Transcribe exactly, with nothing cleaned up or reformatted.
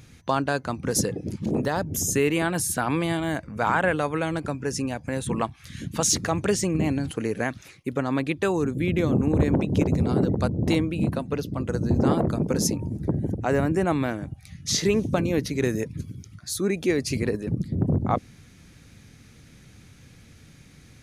Panda compressor. இந்த app சரியான செம்மையான வேறு லெவலான கம்ப்ரெஸிங் ஆப்னே சொல்லலாம். ஃபஸ்ட் கம்ப்ரெஸிங்னா என்னன்னு சொல்லிடுறேன். இப்போ நம்மக்கிட்ட ஒரு வீடியோ நூறு எம்பிக்கு இருக்குன்னா அதை பத்து எம்பிக்கு கம்ப்ரெஸ் பண்ணுறது தான் கம்ப்ரெஸிங். அதை வந்து நம்ம ஷ்ரிங்க் பண்ணி வச்சுக்கிறது, சுருக்கி வச்சுக்கிறது. அப்